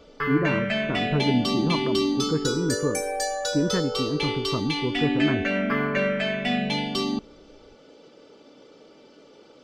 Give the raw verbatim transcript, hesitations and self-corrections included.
chỉ đạo tạm thời đình chỉ hoạt động của cơ sở Mỹ Phượng, kiểm tra điều kiện an toàn thực phẩm của cơ sở này.